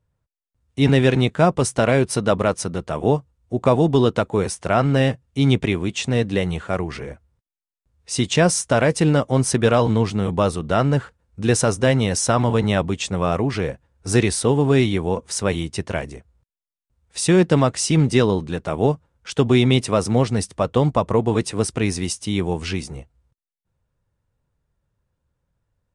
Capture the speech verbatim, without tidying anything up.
И наверняка постараются добраться до того, у кого было такое странное и непривычное для них оружие. Сейчас старательно он собирал нужную базу данных для создания самого необычного оружия, зарисовывая его в своей тетради. Все это Максим делал для того, чтобы иметь возможность потом попробовать воспроизвести его в жизни.